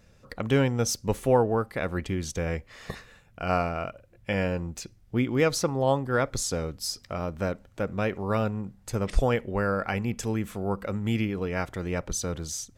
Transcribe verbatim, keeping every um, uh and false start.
I'm doing this before work every Tuesday, uh, and we we have some longer episodes uh, that that might run to the point where I need to leave for work immediately after the episode is